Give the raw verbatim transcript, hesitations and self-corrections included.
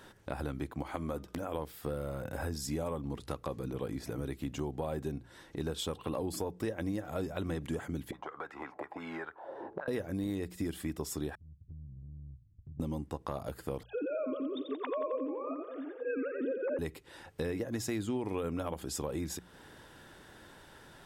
أهلا بك محمد. نعرف هالزيارة المرتقبة للرئيس الأمريكي جو بايدن إلى الشرق الأوسط يعني على ما يبدو يحمل في جعبته الكثير، يعني كثير في تصريح منطقة أكثر لك، يعني سيزور نعرف إسرائيل